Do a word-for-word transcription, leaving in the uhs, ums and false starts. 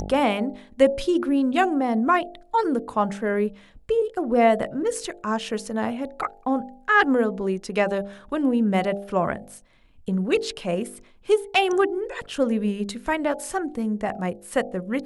Again, the pea-green young man might, on the contrary, be aware that Mister Ashurst and I had got on admirably together when we met at Florence, in which case his aim would naturally be to find out something that might set the rich